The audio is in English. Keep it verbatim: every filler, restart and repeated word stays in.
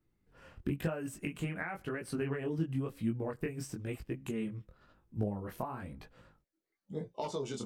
because it came after it, so they were able to do a few more things to make the game more refined. Yeah. Also, it was just